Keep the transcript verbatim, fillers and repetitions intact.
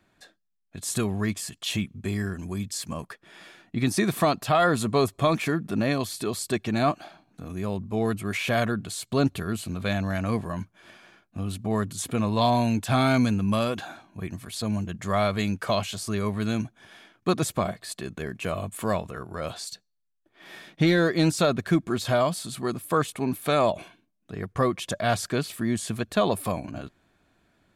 It still reeks of cheap beer and weed smoke. You can see the front tires are both punctured, the nails still sticking out, though the old boards were shattered to splinters when the van ran over them. Those boards had spent a long time in the mud, waiting for someone to drive in cautiously over them, but the spikes did their job for all their rust. Here, inside the Cooper's house, is where the first one fell. They approached to ask us for use of a telephone.